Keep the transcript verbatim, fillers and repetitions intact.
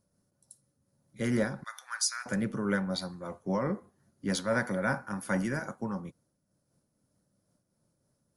Ella va començar a tenir problemes amb l'alcohol i es va declarar en fallida econòmica.